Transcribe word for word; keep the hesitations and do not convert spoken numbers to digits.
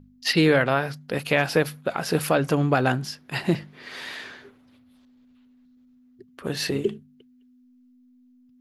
Sí, ¿verdad? Es que hace, hace falta un balance. Pues sí.